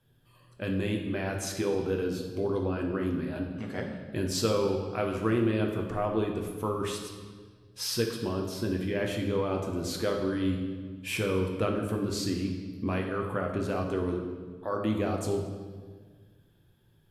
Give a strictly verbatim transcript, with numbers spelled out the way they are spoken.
innate math skill that is borderline Rain Man. Okay. And so I was Rain Man for probably the first six months. And if you actually go out to the Discovery show, Thunder from the Sea, my aircraft is out there with R D Gotzel,